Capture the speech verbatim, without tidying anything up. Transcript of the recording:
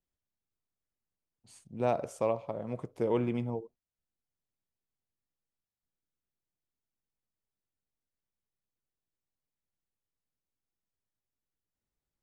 لا الصراحة يعني، ممكن تقول لي مين هو؟